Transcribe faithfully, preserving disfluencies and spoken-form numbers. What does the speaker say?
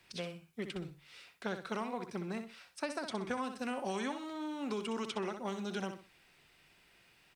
네. 일종의. 그러니까 그런 거기 때문에 사실상 전평한테는 어용 노조로 전락, 어용 노조는